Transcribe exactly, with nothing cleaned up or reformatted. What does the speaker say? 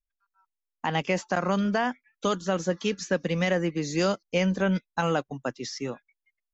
En aquesta ronda tots els equips de primera divisió entren en la competició.